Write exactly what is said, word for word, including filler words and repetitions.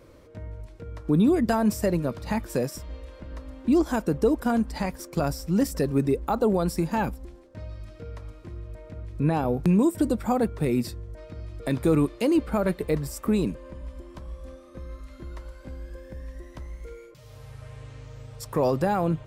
When you are done setting up taxes, you'll have the Dokkan tax class listed with the other ones you have. Now, move to the product page and go to any product edit screen. Scroll down